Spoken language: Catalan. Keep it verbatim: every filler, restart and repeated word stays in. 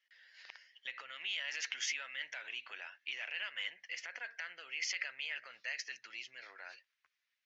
L'economia és exclusivament agrícola i darrerament està tractant d'obrir-se camí al context del turisme rural.